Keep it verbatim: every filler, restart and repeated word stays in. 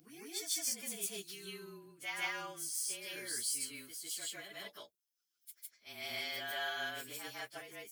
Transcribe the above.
We're just going to take you downstairs to Mister Shark Medical. And uh, maybe have Doctor